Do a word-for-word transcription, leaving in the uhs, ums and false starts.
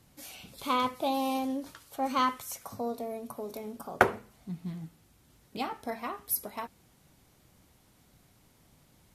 Happen, perhaps colder and colder and colder. Mm-hmm. Yeah, perhaps, perhaps.